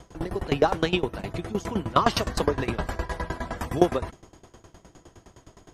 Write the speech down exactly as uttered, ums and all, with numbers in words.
करने को तैयार नहीं होता है, क्योंकि उसको ना शब्द समझ नहीं आता। वो